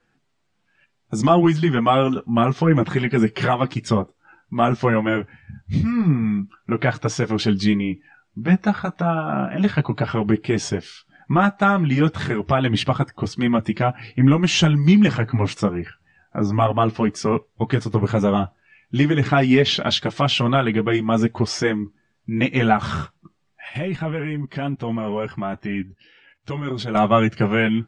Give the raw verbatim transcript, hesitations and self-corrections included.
אז מה ויזלי ומאלפוי מתחילים כזה קרב הקיצות. מאלפוי אומר, hmm, לוקח את הספר של ג'יני, בטח אתה, אין לך כל כך הרבה כסף. מה הטעם להיות חרפה למשפחת קוסמים עתיקה אם לא משלמים לך כמו שצריך? אז מר מאלפוי עוקץ אותו בחזרה. לי ולך יש השקפה שונה לגבי מה זה קוסם נאלח. היי hey, חברים, כאן תומר רוח מהעתיד. תומר של העבר התכוון,